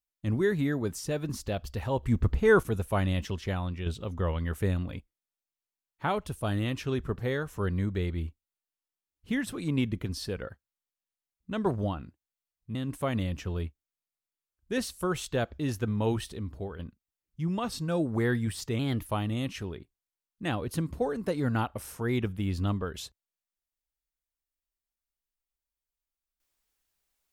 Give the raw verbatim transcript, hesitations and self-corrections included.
and we're here with seven steps to help you prepare for the financial challenges of growing your family. How to financially prepare for a new baby. Here's what you need to consider. Number one, and financially. This first step is the most important. You must know where you stand financially. Now, it's important that you're not afraid of these numbers.